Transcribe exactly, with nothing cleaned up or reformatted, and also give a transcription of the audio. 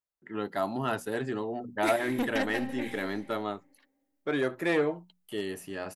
lo que acabamos de hacer, sino como cada vez incrementa y incrementa más. Pero yo creo que si,